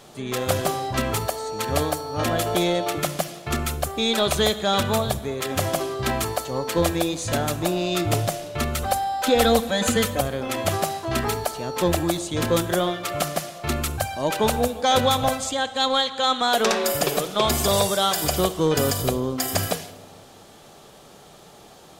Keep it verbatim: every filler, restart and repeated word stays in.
Xi no ama el tiempo y nos deja volver, yo con mis amigos quiero festejar, sea con whisky o con ron o con un caguamón. Se acabó el camarón, pero nos sobra mucho corazón.